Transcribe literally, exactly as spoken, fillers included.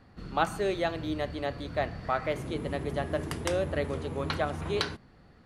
Masa yang dinanti-nantikan. Pakai sikit tenaga jantan kita, try goncang-goncang sikit.